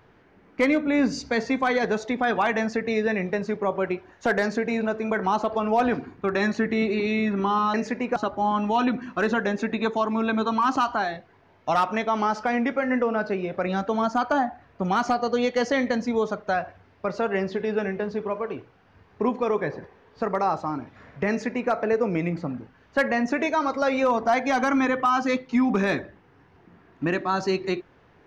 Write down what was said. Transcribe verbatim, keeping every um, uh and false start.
Can you please specify or justify why density is an intensive property? So density is nothing but mass upon volume. So density is mass density का upon volume. अरे sir density के फॉर्मूले में तो मास आता है और आपने कहा मास का इंडिपेंडेंट होना चाहिए, पर यहाँ तो मास आता है, तो मास आता तो ये कैसे इंटेंसिव हो सकता है? पर sir density is an intensive property, prove करो कैसे? सर बड़ा आसान है, डेंसिटी का पहले तो मीनिंग समझो। सर डेंसिटी का मतलब ये होता है कि अगर मेरे पास एक क्यूब है, मेरे पास एक एक